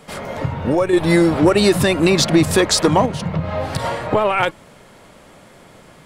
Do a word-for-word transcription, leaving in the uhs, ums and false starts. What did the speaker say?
What did you? What do you think needs to be fixed the most? Well, I.